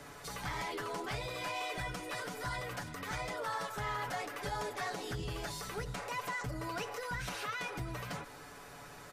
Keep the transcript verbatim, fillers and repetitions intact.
قالوا من ليه بنفضل هالواقع بده تغيير، واتفقوا وتوحدوا